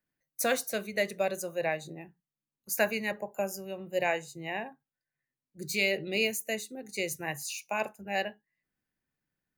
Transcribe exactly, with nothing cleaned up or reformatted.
coś, co widać bardzo wyraźnie. Ustawienia pokazują wyraźnie, gdzie my jesteśmy, gdzie jest nasz partner,